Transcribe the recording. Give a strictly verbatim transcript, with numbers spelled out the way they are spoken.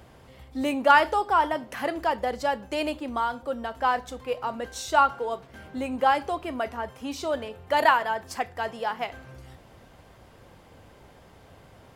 लिंगायतों का अलग धर्म का दर्जा देने की मांग को नकार चुके अमित शाह को अब लिंगायतों के मठाधीशों ने करारा झटका दिया है।